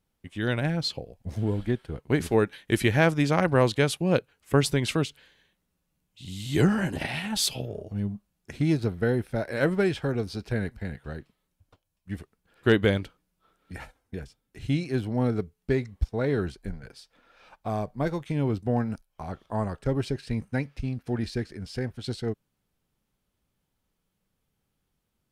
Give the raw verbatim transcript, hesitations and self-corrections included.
Like, you're an asshole. We'll get to it. Wait for it. If you have these eyebrows, guess what? First things first, you're an asshole. I mean, he is a very fat. Everybody's heard of Satanic Panic, right? You've... Great band. Yeah. Yes. He is one of the big players in this. Uh, Michael Aquino was born uh, on October sixteenth, nineteen forty-six in San Francisco.